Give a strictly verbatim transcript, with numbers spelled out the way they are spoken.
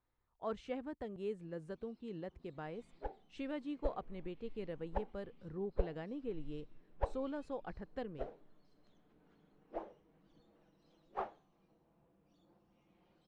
اور شہوت انگیز لذتوں کی لت کے باعث شیواجی کو اپنے بیٹے کے رویے پر روک لگانے کے لیے سولہ سو اٹھتر میں